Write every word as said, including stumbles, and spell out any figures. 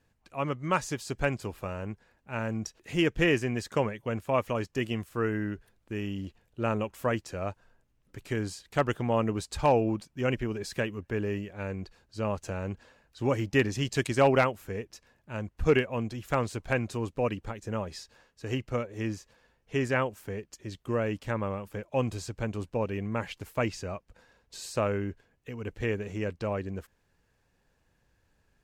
I'm a massive Serpentor fan, and he appears in this comic when Firefly's digging through the landlocked freighter, because Cabra Commander was told the only people that escaped were Billy and Zartan. So what he did is he took his old outfit and put it on. He found Serpentor's body packed in ice. So he put his his outfit, his grey camo outfit, onto Serpentor's body and mashed the face up so it would appear that he had died in the...